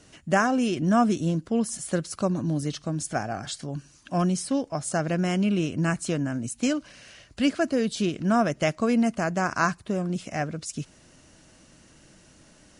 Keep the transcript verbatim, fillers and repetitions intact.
dali novi impuls srpskom muzičkom stvaralaštvu. Oni su osavremenili nacionalni stil, prihvatajući nove tekovine tada aktuelnih evropskih